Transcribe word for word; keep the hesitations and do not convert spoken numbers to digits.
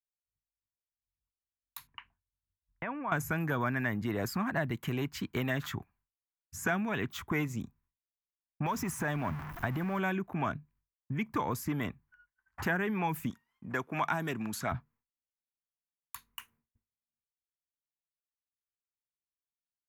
‘Yan wasan gaba na Najeriya sun haɗa da Kelechi Iheanacho, Samuel Chukwueze, Moses Simon, Ademola Lookman, Victor Osimhen, Terry Murphy da kuma Ahmed Musa.